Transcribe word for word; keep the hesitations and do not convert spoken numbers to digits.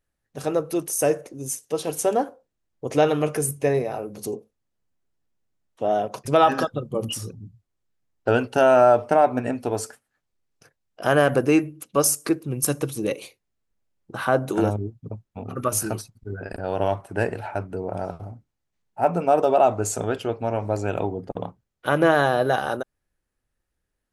دخلنا بطولة الصعيد ستاشر سنة، وطلعنا المركز التاني على البطولة. فكنت بلعب كاتر برضه. طب انت بتلعب من امتى باسكت؟ أنا بديت باسكت من ستة ابتدائي لحد أولى، انا أربع من سنين. خمسة ابتدائي او رابعة ابتدائي لحد بقى، لحد النهارده بلعب، بس ما بقتش بتمرن بقى زي الاول طبعا. أنا لا أنا